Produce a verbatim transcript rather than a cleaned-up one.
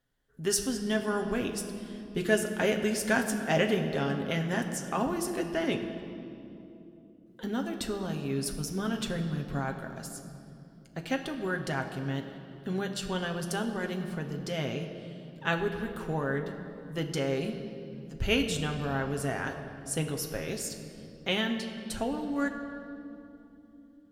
This was never a waste, because I at least got some editing done, and that's always a good thing. Another tool I used was monitoring my progress. I kept a Word document in which, when I was done writing for the day, I would record the day, the page number I was at, single-spaced, and total word